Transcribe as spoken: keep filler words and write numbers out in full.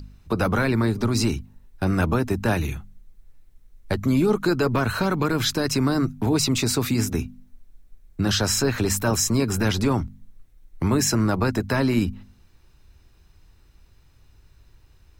Подобрали моих друзей, Аннабет и Талию. От Нью-Йорка до Бар-Харбора в штате Мэн восемь часов езды. На шоссе хлестал снег с дождем. Мы с Аннабет и Талией